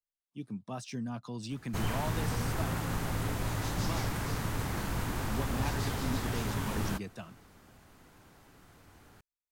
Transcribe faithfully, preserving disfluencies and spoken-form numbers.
You can bust your knuckles. You can do all this stuff. But what matters at the end of the day is what did you get done?